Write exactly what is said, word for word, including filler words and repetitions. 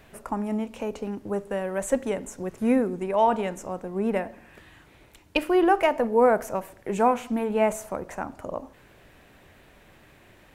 Communicating with the recipients, with you, the audience or the reader. If we look at the works of Georges Méliès, for example,